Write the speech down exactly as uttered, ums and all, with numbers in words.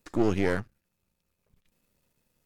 school here.